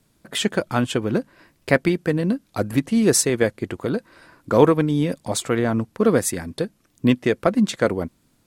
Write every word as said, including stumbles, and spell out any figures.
ආරක්ෂක අංශවල කැපී පෙනෙන අද්විතීය සේවයක් ඉටු කළ ගෞරවනීය ඕස්ට්‍රේලියානු පුරවැසියන්ට නිත්‍ය පදිංචිකරුවන්